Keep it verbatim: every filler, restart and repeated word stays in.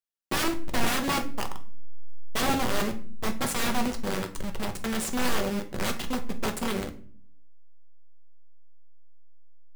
Then there are light bar. Eleanor empezó a dar his words and towards the smile and the electrical people too.